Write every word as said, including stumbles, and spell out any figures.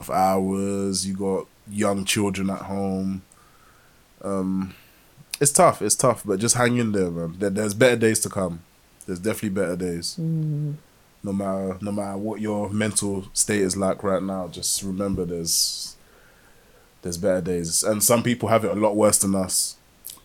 hours. You got young children at home. Um, it's tough. It's tough, but just hang in there, man. There, there's better days to come. There's definitely better days. Mm. No matter, no matter what your mental state is like right now, just remember there's, there's better days, and some people have it a lot worse than us.